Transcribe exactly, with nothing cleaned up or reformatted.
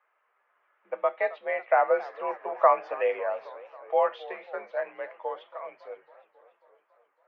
The Bucketts Way travels through two council areas, Port Stephens and Mid Coast Council.